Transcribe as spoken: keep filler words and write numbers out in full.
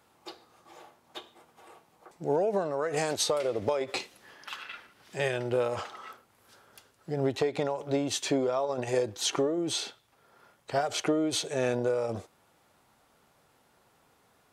We're over on the right hand side of the bike, and uh, we're going to be taking out these two Allen head screws, cap screws, and uh,